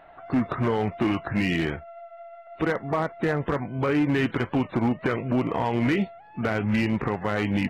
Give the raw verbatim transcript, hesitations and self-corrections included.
គឺក្នុងទល់គ្នាព្រះបាទទាំងប្រាំបីនៃព្រះពុទ្ធរូបទាំងបួនអង្គនេះដែលមានប្រវែងនេះ